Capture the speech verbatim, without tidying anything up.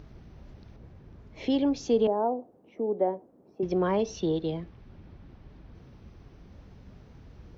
фильм сериал чудо седьмая серия